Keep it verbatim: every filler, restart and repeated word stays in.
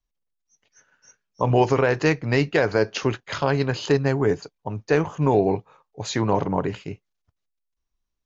Mae modd redeg neu gerdded trwy'r cae yn y llyn newydd, ond dewch nôl os yw'n ormod i chi.